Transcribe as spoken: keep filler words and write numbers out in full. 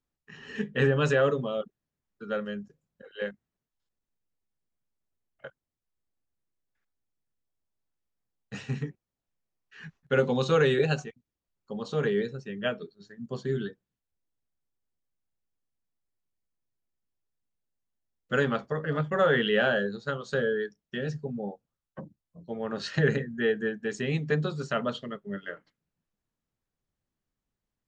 Es demasiado abrumador, totalmente. Pero ¿cómo sobrevives a cien ¿Cómo sobrevives a cien gatos? Eso es imposible. Pero hay más, pro- hay más probabilidades. O sea, no sé, tienes como, como no sé, de, de, de, de cien intentos te salvas una con el león.